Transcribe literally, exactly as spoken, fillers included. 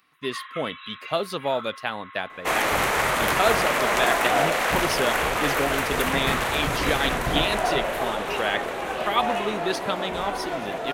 this point, because of all the talent that they have, because of the fact that Nick Bosa is going to demand a gigantic contract, probably this coming offseason.